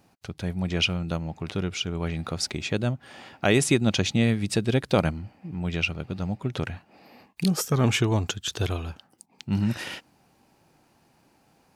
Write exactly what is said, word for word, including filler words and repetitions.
tutaj w Młodzieżowym Domu Kultury przy Łazienkowskiej siedem, a jest jednocześnie wicedyrektorem Młodzieżowego Domu Kultury. No, staram się łączyć te role. Mhm.